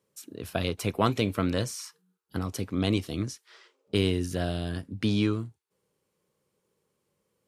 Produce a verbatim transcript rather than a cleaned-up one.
if I take one thing from this, and I'll take many things, is uh, be you.